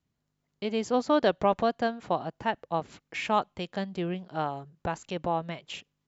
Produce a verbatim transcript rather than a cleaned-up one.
It is also the proper term for a type of shot taken during a basketball match